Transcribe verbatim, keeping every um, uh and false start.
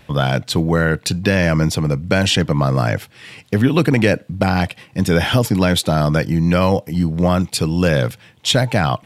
that to where today I'm in some of the best shape of my life. If you're looking to get back into the healthy lifestyle that you know you want to live, check out